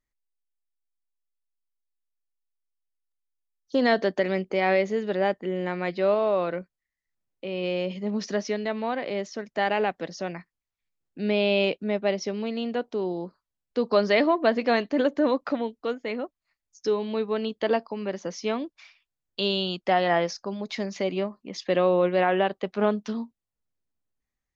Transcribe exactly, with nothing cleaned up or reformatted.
Sí, no, totalmente. A veces, ¿verdad? La mayor eh, demostración de amor es soltar a la persona. Me, me pareció muy lindo tu, tu consejo, básicamente lo tomo como un consejo. Estuvo muy bonita la conversación y te agradezco mucho en serio y espero volver a hablarte pronto.